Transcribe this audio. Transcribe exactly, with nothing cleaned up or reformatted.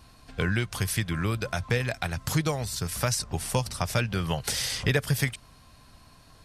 Le préfet de l'Aude appelle à la prudence face aux fortes rafales de vent. Et la préfecture